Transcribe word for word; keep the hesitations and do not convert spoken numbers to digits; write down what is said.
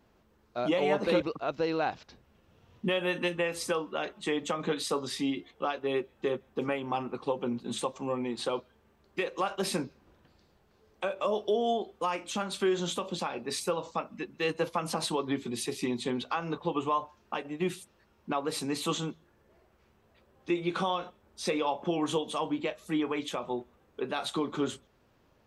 Uh, yeah, or yeah, have, they, have they left? No, they're, they're still, like, John Curtin's still the C, like the, the the main man at the club and, and stuff and running it. So, like, listen, uh, all, all like transfers and stuff aside, they're still a fan, they're, they're fantastic what they do for the city in terms, and the club as well. Like they do. Now, listen, this doesn't. You can't say, "Oh, poor results. Oh, we get free away travel." But that's good because